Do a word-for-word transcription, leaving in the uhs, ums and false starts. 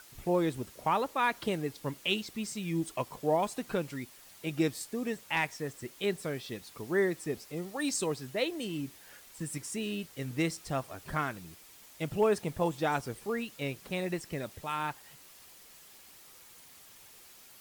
employers with qualified candidates from H B C Us across the country and give students access to internships, career tips, and resources they need to succeed in this tough economy. Employers can post jobs for free, and candidates can apply